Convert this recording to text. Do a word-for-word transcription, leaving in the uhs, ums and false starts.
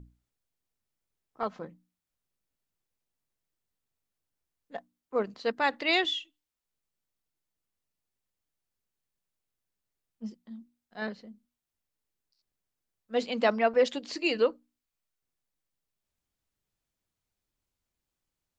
Qual foi? Não, pronto, sapato três. Ah, sim. Mas então é melhor ver tudo seguido.